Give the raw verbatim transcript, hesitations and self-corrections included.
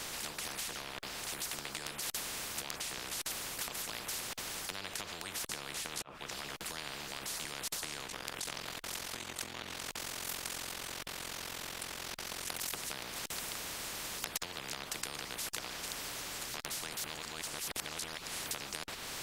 And then a couple weeks ago, he shows up with a hundred grand, wants U S C over Arizona. Where do you get the money? That's the thing. I told him not to go to this guy. Honestly, no one waits for signals or doesn't